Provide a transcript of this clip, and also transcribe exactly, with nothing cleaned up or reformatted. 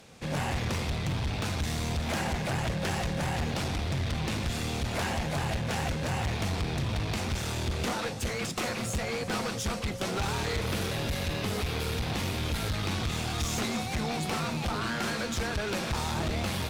Taste can't be saved, I'm a junkie for life. She fuels my fire and adrenaline high.